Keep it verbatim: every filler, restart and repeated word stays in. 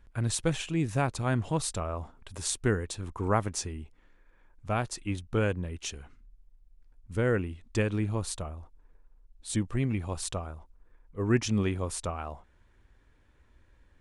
and especially that I am hostile to the spirit of gravity. That is bird nature. Verily, deadly hostile, supremely hostile, originally hostile.